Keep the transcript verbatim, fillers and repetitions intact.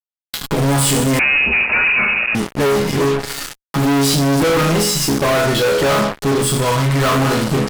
conventionné la vidéo. Mais si vous abonnez, si ce n'est pas déjà le cas, pour recevoir régulièrement la vidéo.